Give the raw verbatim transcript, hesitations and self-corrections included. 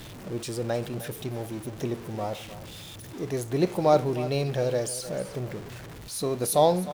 which is a nineteen fifty movie with Dilip Kumar. It is Dilip Kumar who renamed her as uh, Tuntun. So the song